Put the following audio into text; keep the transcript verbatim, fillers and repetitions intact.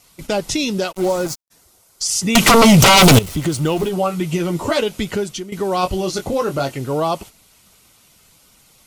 that team that was sneakily dominant because nobody wanted to give him credit because Jimmy Garoppolo is a quarterback, and Garoppolo